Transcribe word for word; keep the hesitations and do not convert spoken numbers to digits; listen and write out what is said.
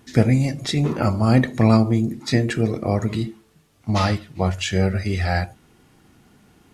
Experiencing a mind-blowing sensual orgy, Mike was sure he had.